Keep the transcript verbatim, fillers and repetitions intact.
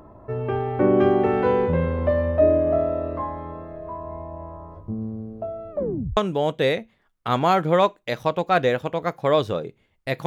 বওঁতে আমাৰ ধৰক এশ টকা ডেৰশ টকা খৰচ হয়। এখন